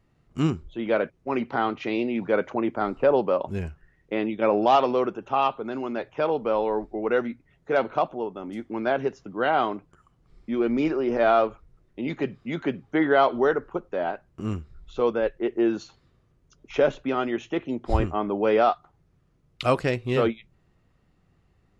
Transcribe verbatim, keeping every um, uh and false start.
Mm. So you got a twenty pound chain, you've got a twenty pound kettlebell. Yeah. And you got a lot of load at the top. And then when that kettlebell or, or whatever, you could have a couple of them. You, when that hits the ground, you immediately have, and you could, you could figure out where to put that mm. so that it is chest beyond your sticking point mm. on the way up. Okay. Yeah. So you,